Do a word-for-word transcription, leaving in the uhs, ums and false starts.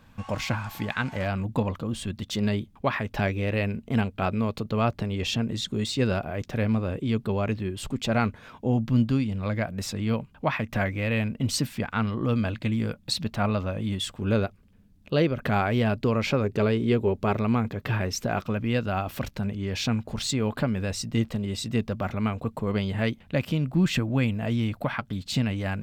qorshaha fiican ee aanu gobolka u soo dejinay waxay taageereen inaan qaadno toddobaatan iyo shan isgoysyada ay tareemada iyo gawaaridu isku jaraan oo bundooyin laga dhisayo waxay taageereen in si fiican loo maalgeliyo isbitaalada iyo iskuullada Labourka ayaa doorashada galay iyagoo baarlamaanka ka haysta aqlabiyada afartan iyo shan kursi oo ka mid ah siddeetan iyo siddeed baarlamaanku ka kooban yahay laakiin guusha weyn ayay ku xaqiijinayaan